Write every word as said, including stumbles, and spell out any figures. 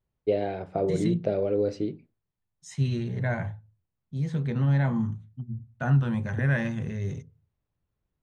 ya Sí, sí, favorita o algo así. sí, era, y eso que no era mm, tanto de mi carrera, es, eh,